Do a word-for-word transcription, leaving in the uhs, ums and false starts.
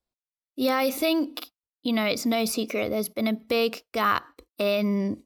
Yeah, I think, you know, it's no secret there's been a big gap in